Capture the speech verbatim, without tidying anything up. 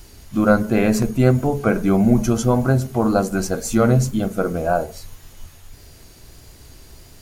Durante ese tiempo perdió muchos hombres por las deserciones y enfermedades.